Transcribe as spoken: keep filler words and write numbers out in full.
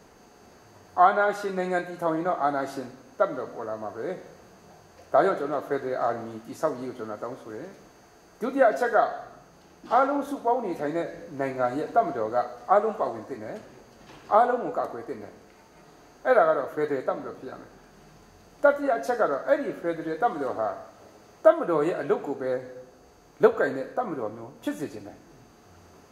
အာဏာရှင်နိုင်ငံတည်ထောင်ရင်တော့အာဏာရှင်တပ်မတော်ပေါ်လာမှာပဲဒါကြောင့်ကျွန်တော် Federal Army တိဆောက်ရေးကိုကျွန်တော်တောင်းဆိုတယ်ဒုတိယအချက်ကအားလုံးစုပေါင်းနေထိုင်တဲ့နိုင်ငံရဲ့တပ်မတော်ကအားလုံးပါဝင်သင့်တယ်အားလုံးကိုကာကွယ်သင့်တယ်အဲ့ဒါကတော့ Federal တပ်မတော်ဖြစ်ရမယ်တတိယအချက်ကတော့အဲ့ဒီ Federal တပ်မတော်ဟာတပ်မတော်ရဲ့အလုပ်ကိုပဲလုပ်ကင်တဲ့တပ်မတော်မျိုးဖြစ်စေချင်တယ်